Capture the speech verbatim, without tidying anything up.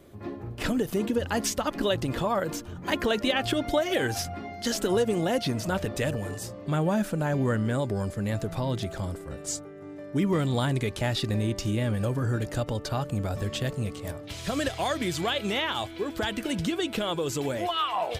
Come to think of it, I'd stop collecting cards. I collect the actual players. Just the living legends, not the dead ones. My wife and I were in Melbourne for an anthropology conference. We were in line to get cash at an A T M and overheard a couple talking about their checking account. Come into Arby's right now. We're practically giving combos away. Wow!